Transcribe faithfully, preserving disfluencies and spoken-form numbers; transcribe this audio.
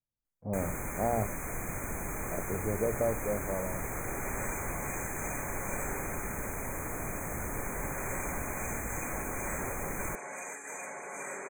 Ah, ah, a pessoa até sabe o que vai falar.